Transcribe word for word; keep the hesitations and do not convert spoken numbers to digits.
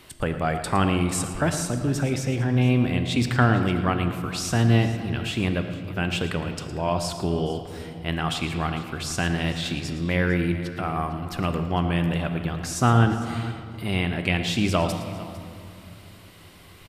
It's played by Tawny Cypress, I believe is how you say her name, and she's currently running for Senate. You know, she ended up eventually going to law school, and now she's running for Senate. She's married um, to another woman. They have a young son, and again, she's also